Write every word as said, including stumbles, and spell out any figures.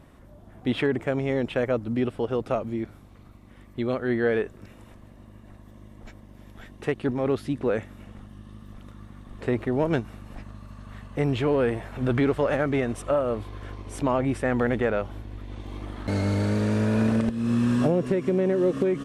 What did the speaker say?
Be sure to come here and check out the beautiful hilltop view. You won't regret it. Take your motocycle. Take your woman. Enjoy the beautiful ambience of smoggy San Bernardino. I want to take a minute real quick